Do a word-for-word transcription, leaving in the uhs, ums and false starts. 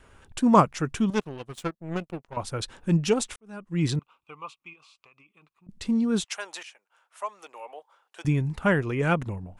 too much or too little of a certain mental process, and just for that reason there must be a steady and continuous transition from the normal to the entirely abnormal.